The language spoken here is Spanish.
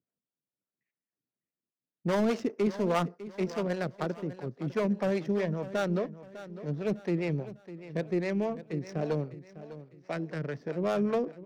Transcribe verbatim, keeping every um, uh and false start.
No, ese- eso va, eso va en la parte de cotillón para que yo voy anotando. Nosotros tenemos, ya tenemos el salón, falta reservarlo